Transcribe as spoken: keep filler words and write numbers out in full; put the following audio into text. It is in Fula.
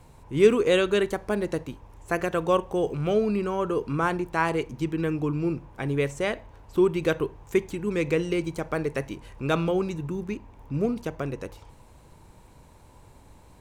yeru e rogere capanɗe tati sagata gorko mawninoɗo manditare jibinal ngol mum anniversaire soodi gato fecci ɗum e galleji capanɗe tati ngam mawnide duuɓi mum capanɗe tati